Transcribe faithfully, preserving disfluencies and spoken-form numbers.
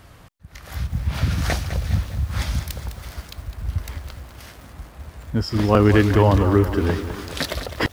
This is why we didn't go on the roof today.